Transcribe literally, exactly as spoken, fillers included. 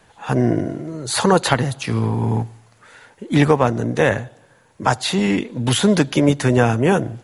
한 서너 차례 쭉 읽어봤는데 마치 무슨 느낌이 드냐 하면